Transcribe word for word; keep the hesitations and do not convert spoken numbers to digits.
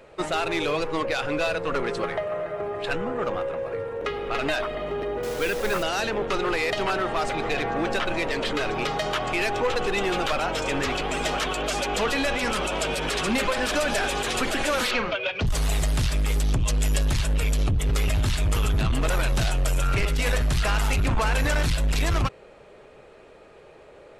സാറിന് ഈ ലോകത്ത് നോക്കി അഹങ്കാരത്തോടെ വിളിച്ചു പറയും. ഷൺമുഖനോട് മാത്രം പറയും. പറഞ്ഞാൽ വെളുപ്പിന് നാല് മുപ്പതിനുള്ള ഏറ്റുമാനൂർ ഫാസ്റ്റിൽ കയറി പൂച്ചത്രിക ജംഗ്ഷനിൽ ഇറങ്ങി കിഴക്കോട്ട് തിരിഞ്ഞു എന്ന് പറ എന്നെനിക്ക് വിളിച്ചു പറയും. തൊട്ടില്ല നീയൊന്നും മുന്നിൽ പോയി നിൽക്കില്ല, പിട്ടുക്ക് വരയ്ക്കും. നമ്പർ വേണ്ട, കെറ്റിയത് കാത്തിക്ക് വരഞ്ഞത്.